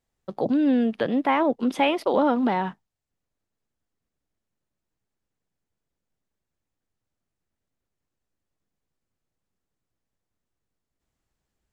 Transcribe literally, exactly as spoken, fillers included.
cũng tỉnh táo, cũng sáng sủa hơn bà.